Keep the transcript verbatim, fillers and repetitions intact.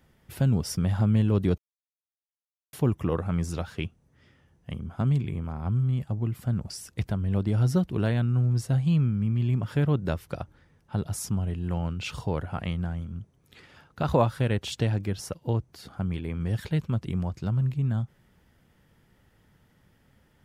פנוס מהמלודיות פולקלור המזרחי. עם המילים עמי אבו אל-פנוס. את המלודיה הזאת אולי אנו מזהים ממילים אחרות דווקא, על אסמר אלון, שחור העיניים. כך או אחרת שתי הגרסאות המילים בהחלט מתאימות למנגינה.